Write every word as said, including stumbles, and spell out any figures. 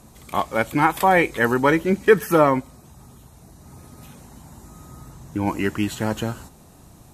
Oh, let's not fight. Everybody can get some. You want your piece, Cha-Cha?